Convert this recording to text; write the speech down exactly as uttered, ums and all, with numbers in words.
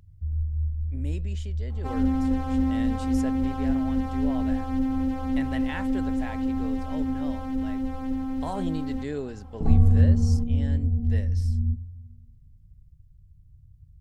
maybe she did do her research, and she said, maybe I don't want to do all that. And then after the fact, he goes, oh no, like, all you need to do is believe this and this.